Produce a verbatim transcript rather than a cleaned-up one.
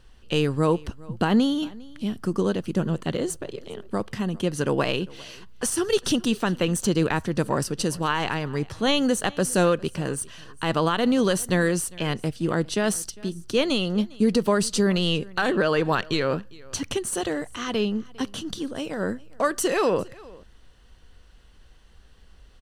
a rope bunny. Yeah, Google it if you don't know what that is, but you know, rope kind of gives it away. So many kinky fun things to do after divorce, which is why I am replaying this episode, because I have a lot of new listeners. And if you are just beginning your divorce journey, I really want you to consider adding a kinky layer or two.